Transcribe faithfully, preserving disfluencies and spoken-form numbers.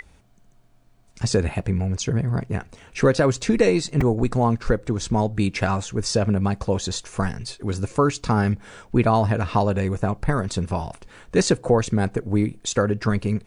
I said a happy moment survey, right? Yeah. She writes, I was two days into a week-long trip to a small beach house with seven of my closest friends. It was the first time we'd all had a holiday without parents involved. This, of course, meant that we started drinking